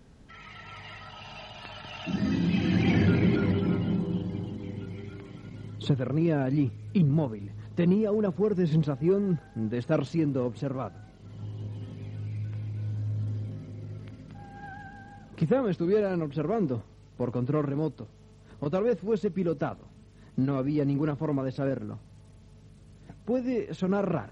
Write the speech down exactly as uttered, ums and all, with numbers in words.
Se cernía allí, inmóvil. Tenía una fuerte sensación de estar siendo observado. Quizá me estuvieran observando por control remoto, o tal vez fuese pilotado. No había ninguna forma de saberlo. Puede sonar raro,